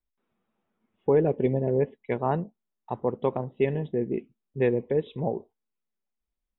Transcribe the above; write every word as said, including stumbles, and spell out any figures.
Fue la primera vez que Gunn aportó canciones de The Depeche Mode.